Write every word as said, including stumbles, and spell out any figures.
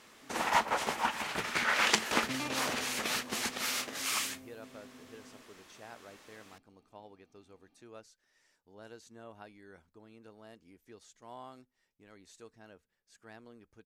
Hit, up, uh, hit us up with a chat right there. Michael McCall will get those over to us. Let us know how you're going into Lent. Do you feel strong? You know, are you still kind of scrambling to put